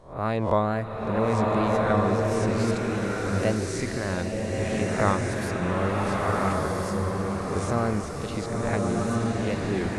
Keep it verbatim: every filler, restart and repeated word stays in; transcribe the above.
By and by, the noise of these hours ceased, and then the sick man could hear gasps and moans and cries, the signs that his companions yet lived.